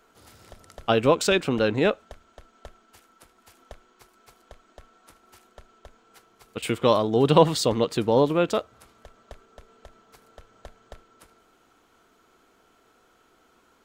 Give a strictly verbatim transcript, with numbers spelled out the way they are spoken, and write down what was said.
hydroxide from down here. Which we've got a load of, so I'm not too bothered about it.